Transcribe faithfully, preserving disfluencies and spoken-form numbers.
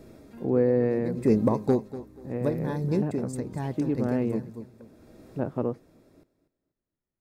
những chuyện bỏ cuộc với ai nếu chuyện xảy ra trong thời gian vừa.